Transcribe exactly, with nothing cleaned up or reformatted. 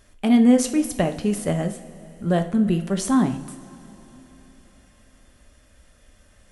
And in this respect, he says, let them be for signs.